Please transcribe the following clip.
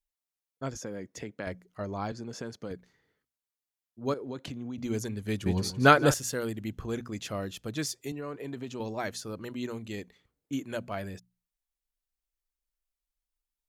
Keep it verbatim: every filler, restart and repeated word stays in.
not to say like take back our lives in a sense, but what what can we do as individuals, not, not necessarily to be politically charged, but just in your own individual life, so that maybe you don't get eaten up by this.